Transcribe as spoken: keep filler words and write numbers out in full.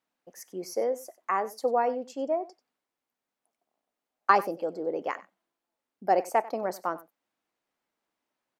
excuses as to why you cheated, I think you'll do it again. But accepting responsibility